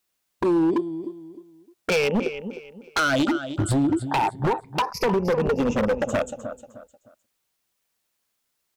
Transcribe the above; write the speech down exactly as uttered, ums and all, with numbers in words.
N I G F পাঁচটা ভিন্ন ভিন্ন জিনিস আমাদের কাছে আছে।